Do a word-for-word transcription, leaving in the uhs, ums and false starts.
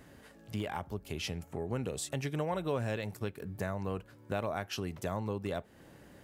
the application for Windows. And you're going to want to go ahead and click download. That'll actually download the app.